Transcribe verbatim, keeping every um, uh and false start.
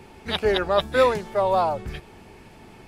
My feeling fell out.